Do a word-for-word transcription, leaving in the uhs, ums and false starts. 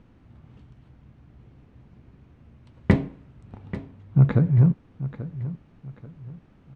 Okay, yeah. Okay, yeah. Okay, yeah.